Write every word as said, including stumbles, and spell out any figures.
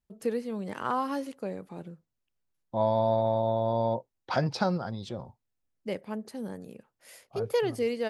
들으시면 그냥 아 하실 거예요, 바로. 어, 반찬 아니죠? 네, 반찬 아니에요. 힌트를 반찬. 드리자면